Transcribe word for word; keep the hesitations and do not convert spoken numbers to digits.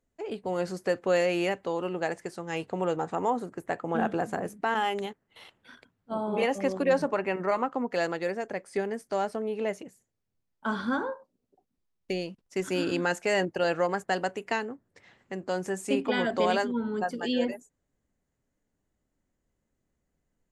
Y con eso usted puede ir a todos los lugares que son ahí como los más famosos, que está como la Plaza de Mm. España. Vieras que es Oh, curioso porque en Roma como que las mayores atracciones todas son iglesias. ajá. Sí, sí, sí, y más que dentro de Roma está el Vaticano. Entonces sí, Sí, como claro, todas tiene las, como las mucho. Y es, mayores.